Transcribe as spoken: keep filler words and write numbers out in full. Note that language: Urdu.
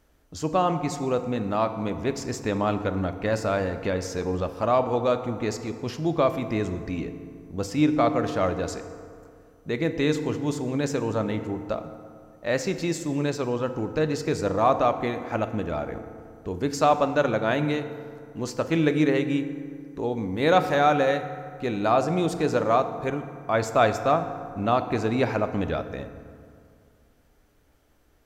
زکام کی صورت میں ناک میں وکس استعمال کرنا کیسا ہے؟ کیا اس سے روزہ خراب ہوگا؟ کیونکہ اس کی خوشبو کافی تیز ہوتی ہے۔ بصیر کاکڑ شارجہ سے۔ دیکھیں، تیز خوشبو سونگھنے سے روزہ نہیں ٹوٹتا، ایسی چیز سونگھنے سے روزہ ٹوٹتا ہے جس کے ذرات آپ کے حلق میں جا رہے ہوں۔ تو وکس آپ اندر لگائیں گے، مستقل لگی رہے گی، تو میرا خیال ہے کہ لازمی اس کے ذرات پھر آہستہ آہستہ ناک کے ذریعے حلق میں جاتے ہیں۔